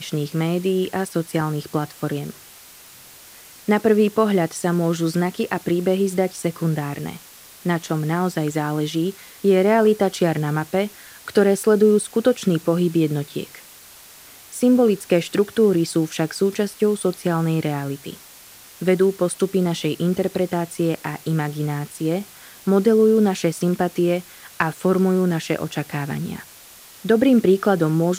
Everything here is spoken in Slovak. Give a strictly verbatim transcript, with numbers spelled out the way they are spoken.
dnešných médií a sociálnych platform. Na prvý pohľad sa môžu znaky a príbehy zdať sekundárne. Na čom naozaj záleží, je realita čiar na mape, ktoré sledujú skutočný pohyb jednotiek. Symbolické štruktúry sú však súčasťou sociálnej reality. Vedú postupy našej interpretácie a imaginácie, modelujú naše sympatie a formujú naše očakávania. Dobrým príkladom môžu